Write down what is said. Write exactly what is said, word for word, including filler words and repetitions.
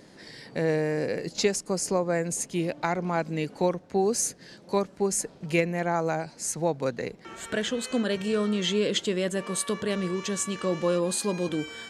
Československý armádny korpus, korpus generála Svobody. V prešovskom regióne žije ešte viac ako sto priamych účastníkov bojov o slobodu.